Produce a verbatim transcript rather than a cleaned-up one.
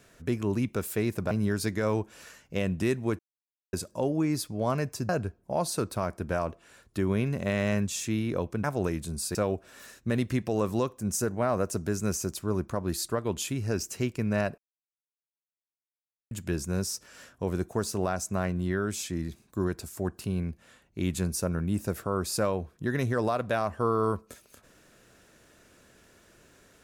big leap of faith about nine years ago and did what she has always wanted to do, also talked about doing, and she opened a travel agency. So many people have looked and said, wow, that's a business that's really probably struggled. She has taken that business over the course of the last nine years. She grew it to fourteen agents underneath of her. So you're going to hear a lot about her